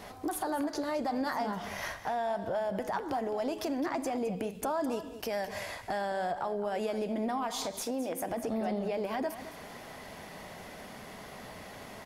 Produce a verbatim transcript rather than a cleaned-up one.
مثلا مثل هيدا النقد آه بتقبله، ولكن النقد يلي بيطالك آه او يلي من نوع الشتيمه اذا بدك، يلي هدف